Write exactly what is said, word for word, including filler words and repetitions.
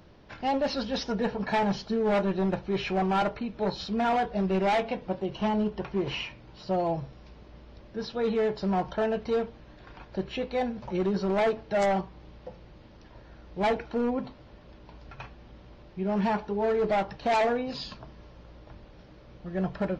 And this is just a different kind of stew other than the fish one. A lot of people smell it and they like it, but they can't eat the fish. So this way here, it's an alternative to chicken. It is a light uh, light food. You don't have to worry about the calories. We're going to put a